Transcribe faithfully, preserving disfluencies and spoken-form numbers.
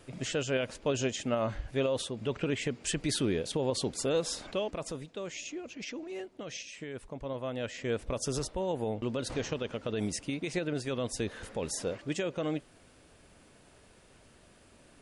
Myślę, że jak spojrzeć na wiele osób, do których się przypisuje słowo sukces, to pracowitość i oczywiście umiejętność wkomponowania się w pracę zespołową. Lubelski Ośrodek Akademicki jest jednym z wiodących w Polsce. Wydział Ekonomii